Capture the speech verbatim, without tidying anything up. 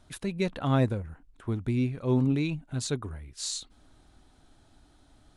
If they get either, 'twill be only as a grace.